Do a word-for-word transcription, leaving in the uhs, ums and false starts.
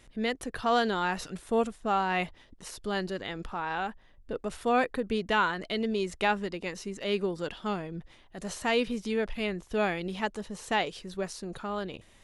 He meant to colonize and fortify the splendid empire, but before it could be done, enemies gathered against his eagles at home, and to save his European throne he had to forsake his western colony.